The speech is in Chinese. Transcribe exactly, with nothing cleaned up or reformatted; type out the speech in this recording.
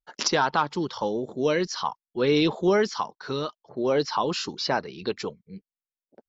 假大柱头虎耳草为虎耳草科虎耳草属下的一个种。